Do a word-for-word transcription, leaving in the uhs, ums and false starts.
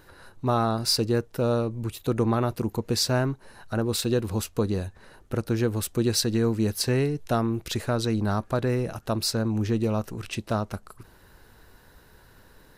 má sedět buď to doma nad rukopisem, anebo sedět v hospodě. Protože v hospodě se dějou věci, tam přicházejí nápady a tam se může dělat určitá tak